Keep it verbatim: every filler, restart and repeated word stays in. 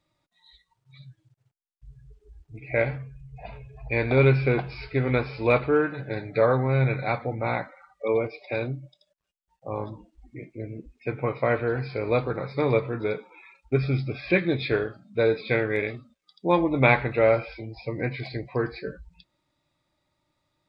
Okay, and notice it's given us Leopard and Darwin and Apple Mac O S ten um, in ten point five here. So Leopard, not Snow Leopard, but this is the signature that it's generating, along with the M A C address and some interesting ports here.